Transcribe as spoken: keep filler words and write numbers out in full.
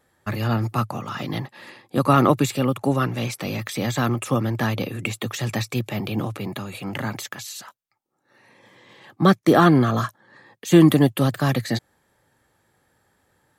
Karjalan pakolainen, joka on opiskellut kuvanveistäjäksi ja saanut Suomen taideyhdistykseltä stipendin opintoihin Ranskassa. Matti Annala, syntynyt tuhatkahdeksansataa